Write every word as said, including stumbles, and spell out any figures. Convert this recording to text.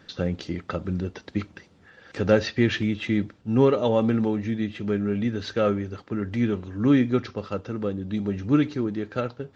ستان کې قابل د تطبیق دی. که داسې پېښې چې نور عوامل موجود دي چې بین المللي دستګاوې د خپلو ډېرو لویو ګټو په خاطر باندې دوی مجبوره کړي و دې کار ته